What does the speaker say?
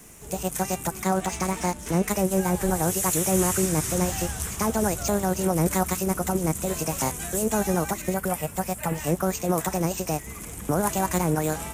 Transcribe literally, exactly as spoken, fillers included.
でヘッドセット使おうとしたらさ、なんか電源ランプの表示が充電マークになってないし、スタンドの液晶表示もなんかおかしなことになってるしでさ、Windows の音出力をヘッドセットに変更しても音出ないしで、もうわけわからんのよ。